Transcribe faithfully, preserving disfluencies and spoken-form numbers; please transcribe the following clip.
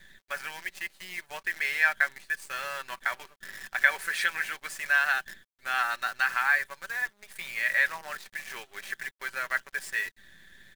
Mas eu não vou mentir que volta e meia eu acabo me estressando, acabo, acabo fechando o jogo assim na, na, na, na raiva. Mas é, enfim, é, é normal esse tipo de jogo, esse tipo de coisa vai acontecer.